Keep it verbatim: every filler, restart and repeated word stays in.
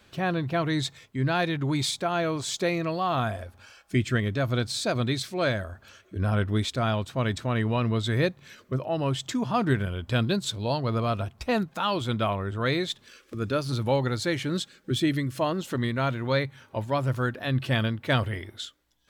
Cannon County's United We Style Stayin' Alive, featuring a definite seventies flair. United We Style twenty twenty-one was a hit, with almost two hundred in attendance, along with about ten thousand dollars raised for the dozens of organizations receiving funds from United Way of Rutherford and Cannon counties.